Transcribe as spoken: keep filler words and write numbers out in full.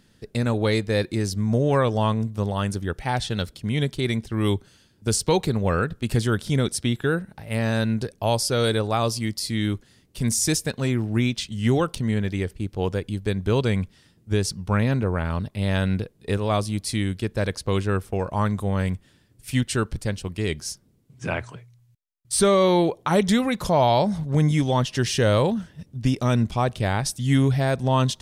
in a way that is more along the lines of your passion of communicating through the spoken word, because you're a keynote speaker, and also it allows you to consistently reach your community of people that you've been building this brand around, and it allows you to get that exposure for ongoing future potential gigs. Exactly. So I do recall when you launched your show, The Un Podcast, you had launched